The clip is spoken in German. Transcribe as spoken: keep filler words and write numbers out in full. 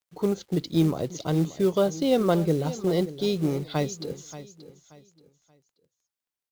Zukunft mit ihm als Anführer sehe man gelassen entgegen, heißt es.